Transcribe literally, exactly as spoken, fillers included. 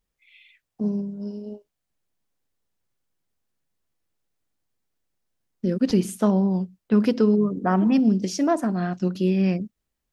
어, 여기도 있어. 여기도 난민 문제 심하잖아, 독일.